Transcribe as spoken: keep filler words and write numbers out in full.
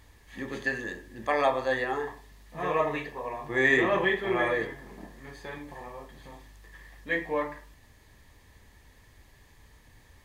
Du côté de par là-bas d'ailleurs. Ah, dans la brite par là. Oui. Dans la brite, oui. Le Seine par là-bas, tout ça. Les couacs.